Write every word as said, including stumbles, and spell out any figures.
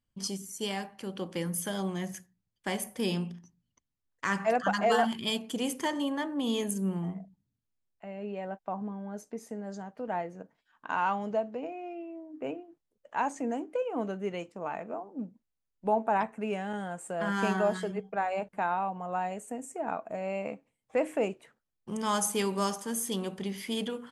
Se é o que eu tô pensando, né? Faz tempo. A Ela, fa- água ela, é cristalina mesmo. é, e ela forma umas piscinas naturais. A onda é bem, bem, assim, nem tem onda direito lá. É bom, bom para a criança, quem gosta de Ah, praia calma, lá é essencial. É perfeito. nossa, eu gosto assim. Eu prefiro.